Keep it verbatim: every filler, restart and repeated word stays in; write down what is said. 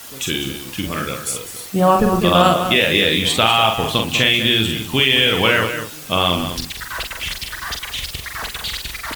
to two hundred episodes. Yeah, a lot of people give um, up. Yeah, yeah. You stop or something changes, or you quit or whatever. Um,